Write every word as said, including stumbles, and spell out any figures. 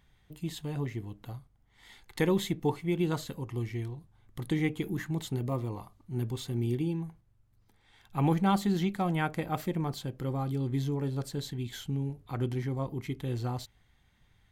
svého života, kterou si po chvíli zase odložil, protože tě už moc nebavila, nebo se mýlím? A možná si říkal nějaké afirmace, prováděl vizualizace svých snů a dodržoval určité zásady.